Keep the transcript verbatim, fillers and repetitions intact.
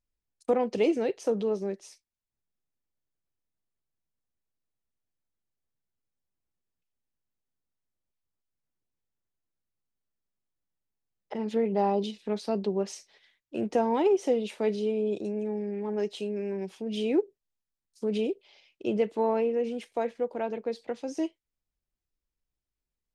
Foram três noites ou duas noites? É verdade, foram só duas. Então é isso, a gente foi de, em uma noite em um fundiu, fundi, e depois a gente pode procurar outra coisa pra fazer.